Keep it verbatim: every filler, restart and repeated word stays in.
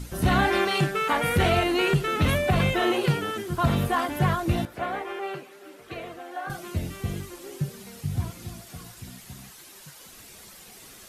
Turn me, I say leave respectfully. Upside down, you turn me. Give love.